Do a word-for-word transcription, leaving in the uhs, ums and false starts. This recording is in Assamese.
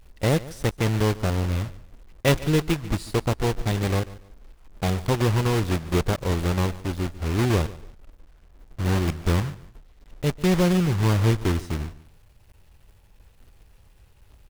এক ছেকেণ্ডৰ কাৰণে এথলেটিক বিশ্বকাপৰ ফাইনেলত অংশগ্ৰহণৰ যোগ্যতা অৰ্জনৰ সুযোগ হেৰুওৱাত মোৰ উদ্যম একেবাৰে নোহোৱা হৈ পৰিছিল।